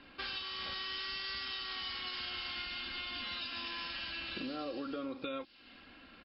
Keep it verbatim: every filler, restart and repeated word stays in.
So now that we're done with that,